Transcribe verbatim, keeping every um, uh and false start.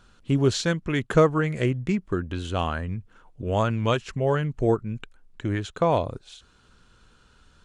He was simply covering a deeper design, one much more important to his cause.